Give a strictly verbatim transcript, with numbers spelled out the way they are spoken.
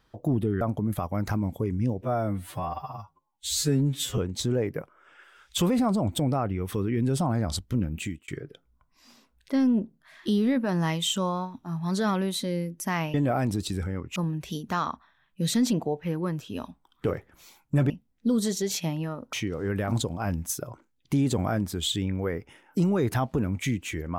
故的让国民法官他们会没有办法生存之类的，除非像这种重大理由，否则原则上来讲是不能拒绝的。但以日本来说，呃、黄志豪律师在边的案子其实很有趣，我们提到有申请国赔的问题哦。对，那边录制之前有有有两种案子哦。第一种案子是因为因为他不能拒绝嘛，